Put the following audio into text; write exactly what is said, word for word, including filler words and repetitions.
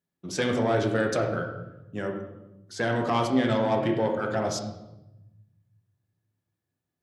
Same with Elijah Vera Tucker. You know, Samuel Cosme, I know a lot of people are kind of